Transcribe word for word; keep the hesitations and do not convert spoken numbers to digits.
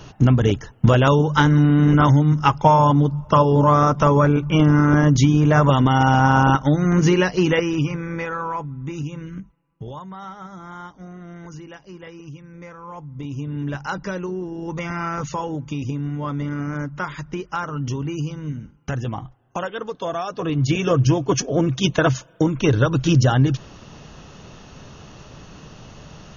Number एक, वलौ अन्नहुम अक़ामुत तौरात वल इंजील वमा उन्ज़िला इलैहिम मिर रब्बिहिम वमा उन्ज़िला इलैहिम मिर रब्बिहिम लअकलू मिन फ़ौक़िहिम व मिन तहति अर्जुलिहिम। तर्जुमा, और अगर वो तौरात और इंजील और जो कुछ उनकी तरफ उनके रब की जानिब